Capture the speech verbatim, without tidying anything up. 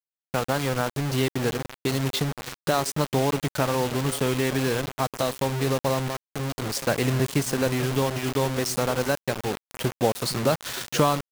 yöneldim diyebilirim. Benim için de aslında doğru bir karar olduğunu söyleyebilirim. Hatta son bir yıla falan baktığımda mesela elimdeki hisseler yüzde on yüzde on beş zarar ederken bu Türk borsasında şu an